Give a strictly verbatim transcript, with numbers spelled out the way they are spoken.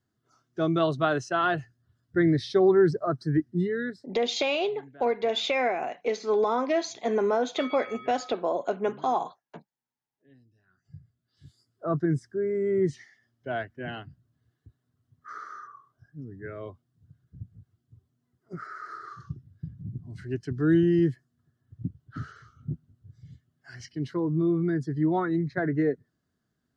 Dumbbells by the side. Bring the shoulders up to the ears. Dashain or Dussehra is the longest and the most important festival of Nepal. And down. Up and squeeze. Back down. Here we go. Don't forget to breathe. Nice controlled movements. If you want, you can try to get